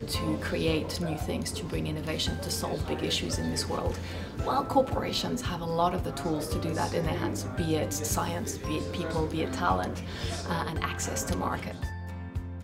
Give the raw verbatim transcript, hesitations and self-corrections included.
to create new things, to bring innovation, to solve big issues in this world. While corporations have a lot of the tools to do that in their hands, be it science, be it people, be it talent, uh, and access to market.